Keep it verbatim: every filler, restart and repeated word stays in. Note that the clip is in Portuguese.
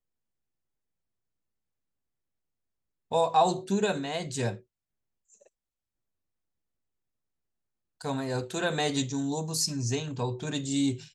Ó, a altura média, calma aí, a altura média de um lobo cinzento, a altura de